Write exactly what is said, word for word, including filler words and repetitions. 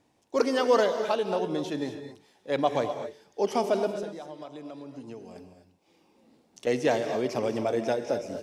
gore ke nyaka gore ga le nna go mentioneng eh Makhwai o tlhoafalla mosadi ya gago mare le nna mo ntlong e one ke a itse a o e tlhaloganye mare e tla tla